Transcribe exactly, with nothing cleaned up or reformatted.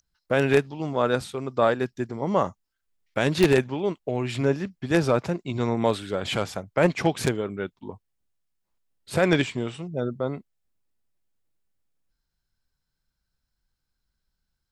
Ben Red Bull'un varyasyonunu dahil et dedim ama bence Red Bull'un orijinali bile zaten inanılmaz güzel şahsen. Ben çok seviyorum Red Bull'u. Sen ne düşünüyorsun? Yani ben